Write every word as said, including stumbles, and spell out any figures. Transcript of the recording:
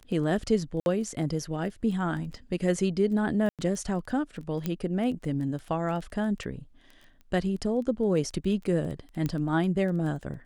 He left his boys and his wife behind because he did not know just how comfortable he could make them in the far-off country. But he told the boys to be good and to mind their mother.